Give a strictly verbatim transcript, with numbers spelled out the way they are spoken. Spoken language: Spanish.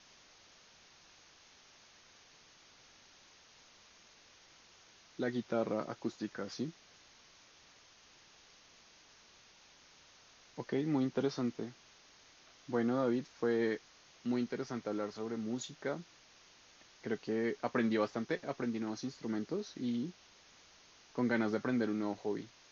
La guitarra acústica, ¿sí? Ok, muy interesante. Bueno, David, fue muy interesante hablar sobre música. Creo que aprendí bastante, aprendí nuevos instrumentos y con ganas de aprender un nuevo hobby.